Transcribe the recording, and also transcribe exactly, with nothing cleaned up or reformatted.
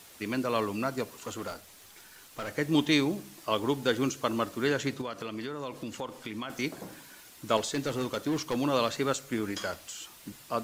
de l'alumnat i el professorat. Per aquest motiu, el grup de Junts per Martorell ha situat la millora del confort climàtic dels centres educatius com una de les seves prioritats.